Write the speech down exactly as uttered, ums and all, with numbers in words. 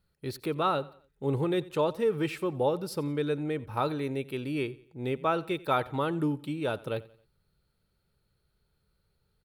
इसके बाद, उन्होंने चौथे विश्व बौद्ध सम्मेलन में भाग लेने के लिए नेपाल के काठमांडू की यात्रा की।